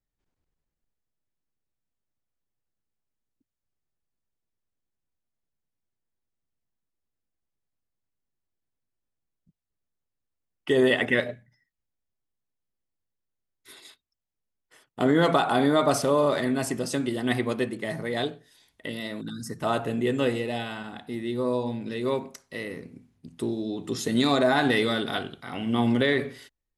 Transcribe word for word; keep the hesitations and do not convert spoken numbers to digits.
Que, de- que a mí me, pa- a mí me pasó en una situación que ya no es hipotética, es real. Eh, una vez estaba atendiendo y era, y digo, le digo, eh, tu, tu señora, le digo al- al- a un hombre.